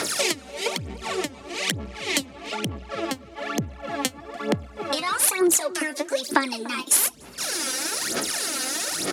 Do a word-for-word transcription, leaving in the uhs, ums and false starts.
It all sounds so perfectly fun and nice.